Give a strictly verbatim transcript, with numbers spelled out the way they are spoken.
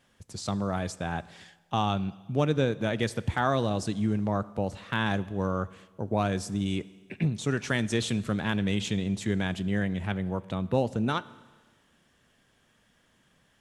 to summarize that. Um, one of the, the, I guess, the parallels that you and Mark both had were, or was the sort of transition from animation into Imagineering and having worked on both, and not